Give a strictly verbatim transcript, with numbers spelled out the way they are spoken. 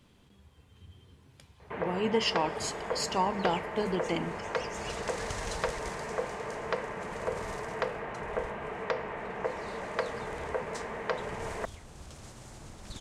Why the shots stopped after the tenth?